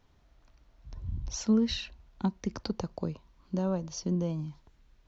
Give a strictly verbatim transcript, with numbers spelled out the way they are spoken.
слышь а ты кто такой давай до свидания